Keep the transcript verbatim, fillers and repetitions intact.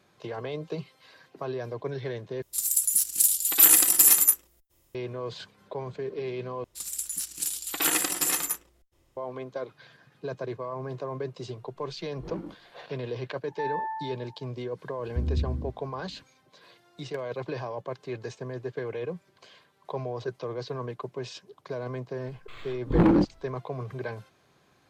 Efectivamente, validando con el gerente, eh, nos, confe- eh, nos va a aumentar, la tarifa va a aumentar un veinticinco por ciento en el eje cafetero y en el Quindío probablemente sea un poco más, y se va a ver reflejado a partir de este mes de febrero. Como sector gastronómico, pues claramente eh, vemos este tema como un gran